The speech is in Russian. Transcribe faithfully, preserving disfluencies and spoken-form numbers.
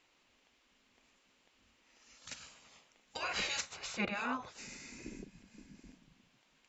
офис сериал